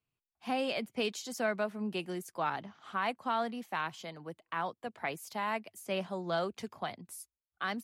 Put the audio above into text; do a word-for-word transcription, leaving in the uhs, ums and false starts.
Hey, it's Paige DeSorbo from Giggly Squad. High quality fashion without the price tag. Say hello to Quince. I'm